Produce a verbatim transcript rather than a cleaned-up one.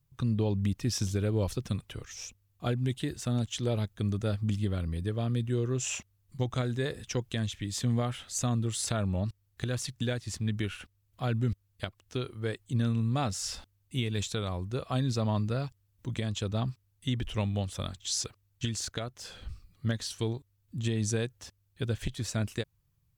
Rock'n'Roll Beat'i sizlere bu hafta tanıtıyoruz. Albümdeki sanatçılar hakkında da bilgi vermeye devam ediyoruz. Vokalde çok genç bir isim var. Saunders Sermon. Classic Delight isimli bir albüm yaptı ve inanılmaz iyi eleştiriler aldı. Aynı zamanda bu genç adam iyi bir trombon sanatçısı. Jill Scott, Maxwell, Jay Z ya da fifty Cent'li